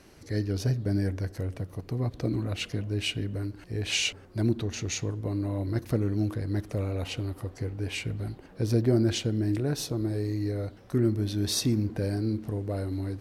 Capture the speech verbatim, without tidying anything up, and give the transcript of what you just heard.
Egy az egyben érdekeltek a továbbtanulás kérdésében, és nem utolsó sorban a megfelelő munkahely megtalálásának a kérdésében. Ez egy olyan esemény lesz, amely különböző szinten próbálja majd